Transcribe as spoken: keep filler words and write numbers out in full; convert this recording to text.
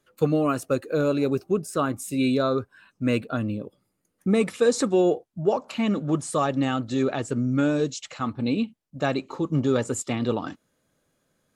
For more, I spoke earlier with Woodside C E O Meg O'Neill. Meg, first of all, what can Woodside now do as a merged company that it couldn't do as a standalone?